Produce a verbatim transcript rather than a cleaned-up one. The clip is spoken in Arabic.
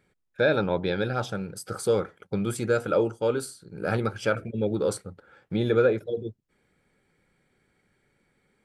فعلا هو بيعملها عشان استخسار. القندوسي ده في الاول خالص الاهلي ما كانش عارف انه موجود اصلا. مين اللي بدأ يفاوضه؟